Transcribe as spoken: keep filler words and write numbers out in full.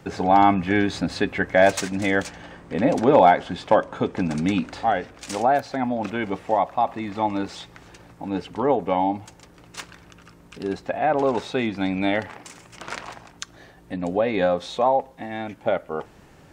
this lime juice and citric acid in here, and it will actually start cooking the meat. All right, the last thing I'm going to do before I pop these on this on this grill dome is to add a little seasoning there in the way of salt and pepper.